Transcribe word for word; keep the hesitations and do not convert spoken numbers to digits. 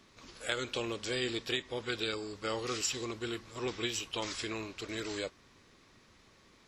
eventualno dve ili tri pobjede u Beogradu sigurno bili vrlo blizu tom finalnom turniru u Japanu.